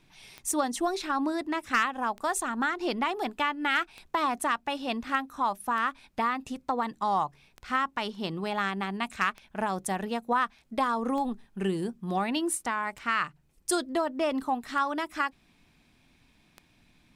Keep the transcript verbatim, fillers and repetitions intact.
ส่วนช่วงเช้ามืดนะคะเราก็สามารถเห็นได้เหมือนกันนะแต่จะไปเห็นทางขอบฟ้าด้านทิศตะวันออกถ้าไปเห็นเวลานั้นนะคะเราจะเรียกว่าดาวรุ่งหรือ morning star ค่ะจุดโดดเด่นของเขานะคะ